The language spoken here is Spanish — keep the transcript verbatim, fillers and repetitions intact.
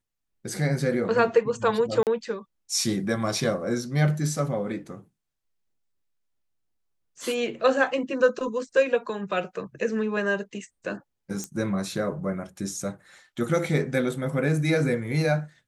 Es que en serio, O me sea, te gusta mucho, gusta. mucho. Sí, demasiado. Es mi artista favorito. Sí, o sea, entiendo tu gusto y lo comparto. Es muy buen artista. Es demasiado buen artista. Yo creo que de los mejores días de mi vida